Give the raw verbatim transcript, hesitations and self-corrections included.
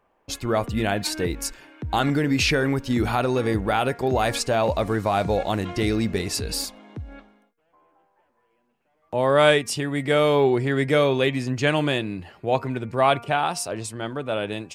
throughout the United States. I'm going to be sharing with you how to live a radical lifestyle of revival on a daily basis. All right, here we go. Here we go, ladies and gentlemen. Welcome to the broadcast. I just remembered that I didn't